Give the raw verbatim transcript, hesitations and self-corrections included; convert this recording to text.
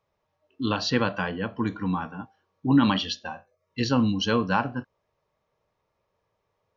La seva talla policromada, una majestat, és al Museu d'Art de Catalunya.